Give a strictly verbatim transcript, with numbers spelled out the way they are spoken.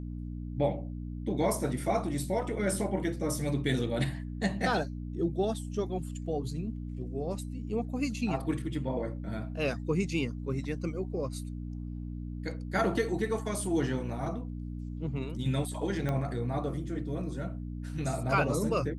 Bom, tu gosta de fato de esporte ou é só porque tu tá acima do peso agora? Cara, eu gosto de jogar um futebolzinho, eu gosto, e uma Ah, corridinha. tu curte futebol, é? Aham. É, corridinha. Corridinha também eu gosto. Ca- Cara, o que, o que que eu faço hoje? Eu nado, Uhum. e não só hoje, né? Eu na- eu nado há vinte e oito anos já. Na- Nado há bastante Caramba! tempo.